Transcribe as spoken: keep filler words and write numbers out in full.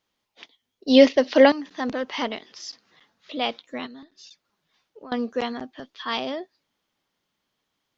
Use the following sample patterns: flat grammars, one grammar per file.